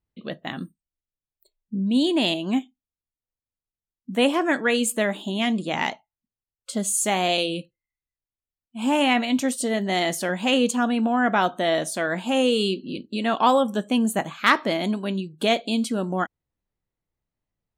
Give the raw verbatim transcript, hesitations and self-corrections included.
with them. Meaning they haven't raised their hand yet to say, hey, I'm interested in this, or hey, tell me more about this, or hey, you, you know, all of the things that happen when you get into a more